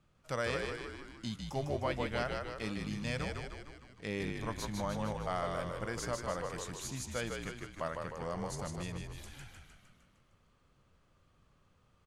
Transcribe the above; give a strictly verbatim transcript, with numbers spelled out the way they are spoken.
traer y cómo va a llegar el dinero el próximo año a la empresa para que subsista y que, para que podamos también